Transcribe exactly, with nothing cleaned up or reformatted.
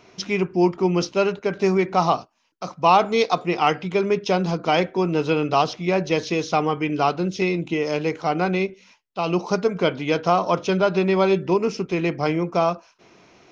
की रिपोर्ट को मुस्तरद करते हुए कहा, अखबार ने अपने आर्टिकल में चंद हकायक को नजरअंदाज किया, जैसे उसामा बिन लादेन से इनके अहले खाना ने ताल्लुक खत्म कर दिया था और चंदा देने वाले दोनों सुतेले भाइयों का